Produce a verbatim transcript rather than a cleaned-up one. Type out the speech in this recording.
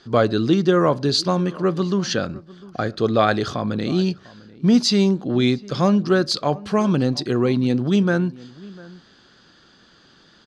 by the leader of the Islamic Revolution, Ayatollah Ali Khamenei, meeting with hundreds of prominent Iranian women